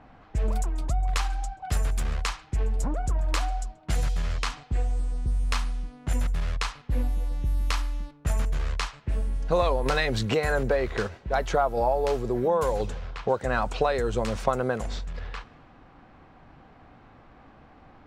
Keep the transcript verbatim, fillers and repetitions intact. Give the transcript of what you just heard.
Hello, my name's Gannon Baker. I travel all over the world working out players on their fundamentals.